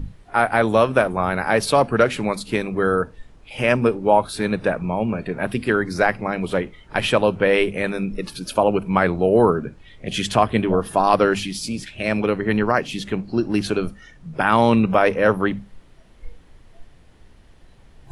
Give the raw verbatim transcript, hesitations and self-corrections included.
I, I love that line. I saw a production once, Ken, where Hamlet walks in at that moment, and I think your exact line was like, I shall obey, and then it's, it's followed with my lord, and she's talking to her father. She sees Hamlet over here, and you're right, she's completely sort of bound by every